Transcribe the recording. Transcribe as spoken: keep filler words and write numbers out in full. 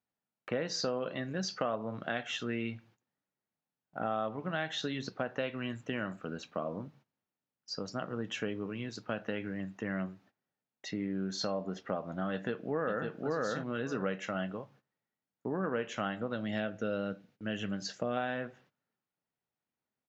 Okay, so in this problem, actually, uh, we're going to actually use the Pythagorean theorem for this problem. So it's not really trig, but we use the Pythagorean theorem to solve this problem. Now, if it were, if it were, let's assume it is a right triangle. If it were a right triangle, then we have the measurements five,